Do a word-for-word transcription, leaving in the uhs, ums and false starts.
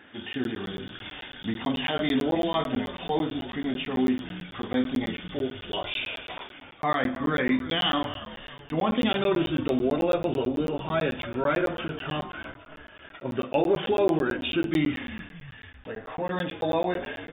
deteriorating. It becomes heavy and waterlogged, and it closes prematurely, preventing a full flush. All right, great. Now, the one thing I noticed is the water level's a little high. It's right up to the top of the overflow where it should be like a quarter inch below it.